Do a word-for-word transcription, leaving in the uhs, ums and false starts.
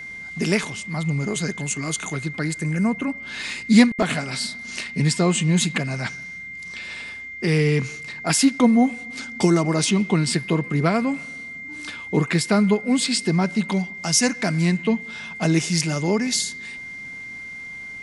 de lejos más numerosa de consulados que cualquier país tenga en otro, y embajadas en Estados Unidos y Canadá. Eh, así como colaboración con el sector privado, orquestando un sistemático acercamiento a legisladores